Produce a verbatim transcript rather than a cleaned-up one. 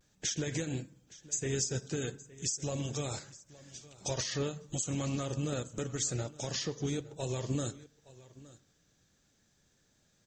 эшләгән сәясәте исламга каршы, мусульманнарны бер-берсенә каршы куеп, аларны